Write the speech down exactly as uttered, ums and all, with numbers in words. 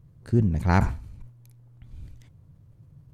ขึ้นนะครับ